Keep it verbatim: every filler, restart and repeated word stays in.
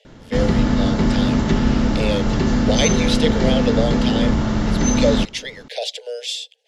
very long time. And why do you stick around a long time? It's because you treat your customers